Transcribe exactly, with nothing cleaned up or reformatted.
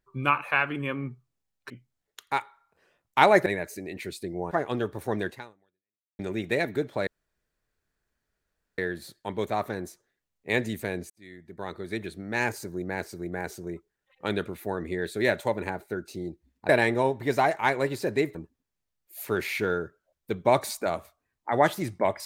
not having him. I, I like that. I think that's an interesting one. Probably underperform their talent in the league. They have good players on both offense and defense. To the Broncos, they just massively, massively, massively underperform here. So yeah, twelve and a half, thirteen. That angle, because I, I like you said, they've been for sure. The Bucs stuff. I watch these Bucs